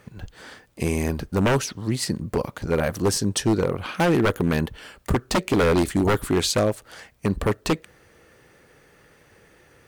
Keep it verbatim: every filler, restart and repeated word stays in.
And the most recent book that I've listened to that I would highly recommend, particularly if you work for yourself, in particular